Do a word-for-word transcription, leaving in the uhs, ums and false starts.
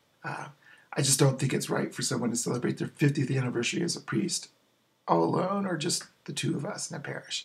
Uh, I just don't think it's right for someone to celebrate their fiftieth anniversary as a priest all alone, or just the two of us in a parish.